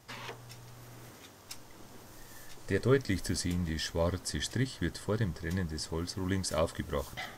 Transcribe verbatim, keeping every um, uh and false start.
Der deutlich zu sehende schwarze Strich wird vor dem Trennen des Holzrollings aufgebrochen.